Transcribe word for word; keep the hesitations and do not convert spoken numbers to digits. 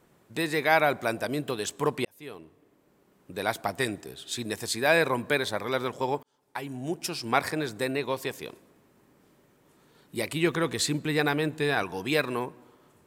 de llegar al planteamiento de expropiación de las patentes, sin necesidad de romper esas reglas del juego, hay muchos márgenes de negociación. Y aquí yo creo que simple y llanamente al Gobierno